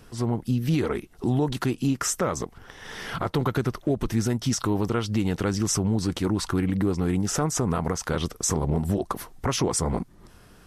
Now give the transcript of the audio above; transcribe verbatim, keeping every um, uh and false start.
и верой, логикой и экстазом. О том, как этот опыт византийского возрождения отразился в музыке русского религиозного ренессанса, нам расскажет Соломон Волков. Прошу вас, Соломон.